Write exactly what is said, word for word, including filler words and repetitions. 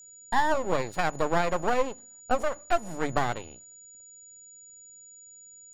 always have the right of way over everybody.